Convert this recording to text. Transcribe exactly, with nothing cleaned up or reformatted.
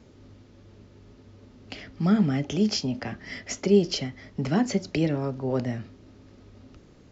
мама отличника встреча двадцать первого года